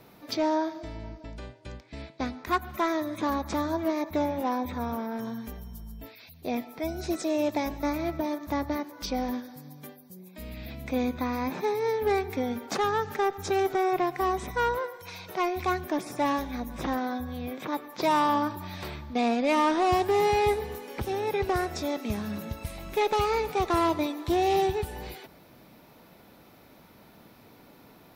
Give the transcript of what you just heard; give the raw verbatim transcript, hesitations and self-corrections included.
난 가까운 서점에 들러서 예쁜 시집에 내 맘 담았죠. 그 다음엔 근처 컵집 들어가서 빨간 꽃송 한 송이 샀죠. 내려오는 비를 맞으며 그대가 가는 길